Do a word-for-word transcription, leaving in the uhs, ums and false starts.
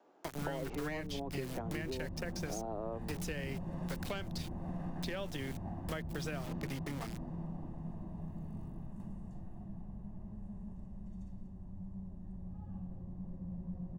Marine uh, Ranch in Manchac, Texas. Um, it's a verklempt jail dude, Mike Frizzell. Good evening, one.